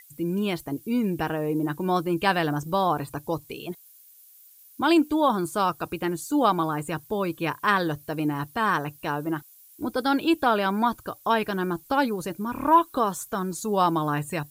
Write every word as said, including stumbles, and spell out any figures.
miesten ympäröiminä, kun me oltiin kävelemässä baarista kotiin. Mä olin tuohon saakka pitänyt suomalaisia poikia ällöttävinä ja päällekäyvinä, mutta ton Italian matka aikana mä tajusin, että mä rakastan suomalaisia